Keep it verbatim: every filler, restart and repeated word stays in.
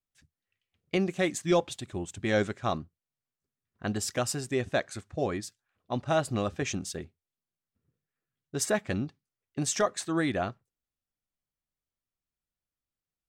indicates the obstacles to be overcome, and discusses the effects of poise on personal efficiency. The second instructs the reader